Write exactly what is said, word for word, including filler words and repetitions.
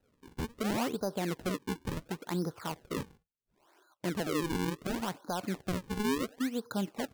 genau über seine Konten angefragt wird. Unter der Elite Raddaten ist dieses Konzept